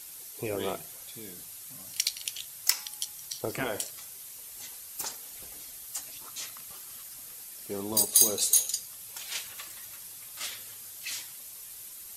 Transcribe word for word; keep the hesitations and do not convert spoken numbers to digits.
Heal Three, that. Two, one. Okay. Give it a little twist.